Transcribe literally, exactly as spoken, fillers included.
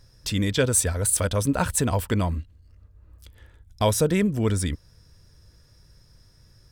Teenager des Jahres zweitausendachtzehn aufgenommen. Außerdem wurde sie